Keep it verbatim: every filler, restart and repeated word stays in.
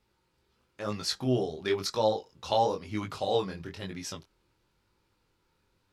on the school, they would call, call him, he would call him and pretend to be something